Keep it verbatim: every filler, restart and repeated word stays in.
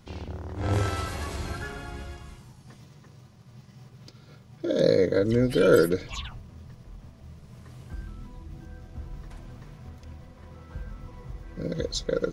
Hey, got a new guard. Okay, so got